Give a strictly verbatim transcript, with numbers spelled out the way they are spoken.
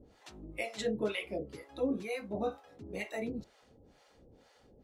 engine को लेकर के, तो ये बहुत बेहतरीन